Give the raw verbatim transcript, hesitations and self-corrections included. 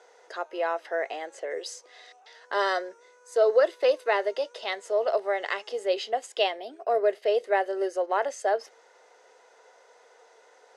copy off her answers. Um, so would Faith rather get canceled over an accusation of scamming, or would Faith rather lose a lot of subs